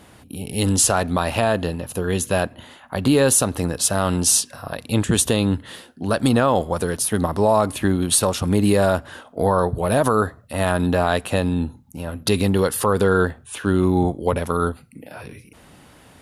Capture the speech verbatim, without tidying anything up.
inside my head. And if there is that idea, something that sounds uh, interesting, let me know, whether it's through my blog, through social media, or whatever, and uh, I can, you know, dig into it further through whatever uh,